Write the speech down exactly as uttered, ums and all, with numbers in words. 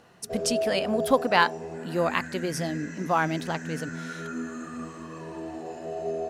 Particularly, and we'll talk about your activism, environmental activism.